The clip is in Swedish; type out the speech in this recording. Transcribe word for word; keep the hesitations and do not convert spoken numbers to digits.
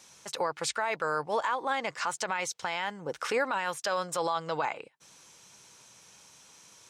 or prescriber will outline a customized plan with clear milestones along the way.